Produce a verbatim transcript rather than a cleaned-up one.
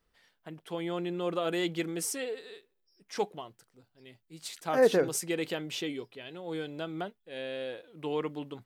hani Tonioni'nin orada araya girmesi çok mantıklı. Hani hiç tartışılması evet, evet. gereken bir şey yok yani. O yönden ben e, doğru buldum